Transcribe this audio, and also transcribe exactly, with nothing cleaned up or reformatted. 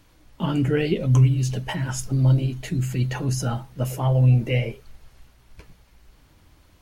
Andre agrees to pass the money to Feitosa the following day.